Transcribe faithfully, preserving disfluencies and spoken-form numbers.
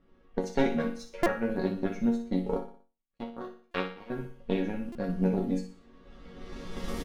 Its statements targeted indigenous people, people, Asian, and Middle East.